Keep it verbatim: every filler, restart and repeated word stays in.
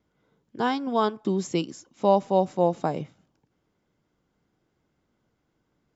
nine one two six four four four five